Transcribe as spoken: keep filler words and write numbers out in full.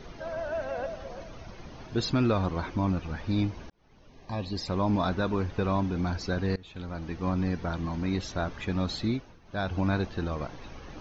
بسم الله الرحمن الرحیم. عرض سلام و ادب و احترام به محضر شنوندگان برنامه سبکشناسی در هنر تلاوت.